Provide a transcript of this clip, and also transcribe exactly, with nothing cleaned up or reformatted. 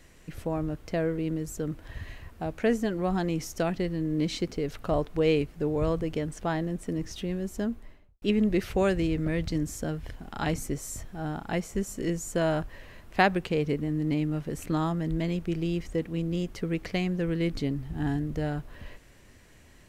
form of terrorism. Uh, President Rouhani started an initiative called WAVE, the World Against Violence and Extremism, even before the emergence of ISIS. Uh, ISIS is uh, fabricated in the name of Islam, and many believe that we need to reclaim the religion and uh,